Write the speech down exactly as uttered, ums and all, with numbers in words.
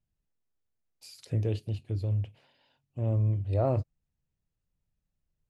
Das klingt echt nicht gesund. Ähm, ja,